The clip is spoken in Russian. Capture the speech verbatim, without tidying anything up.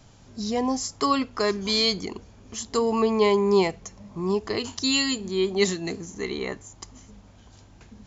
Я настолько беден, что у меня нет никаких денежных средств.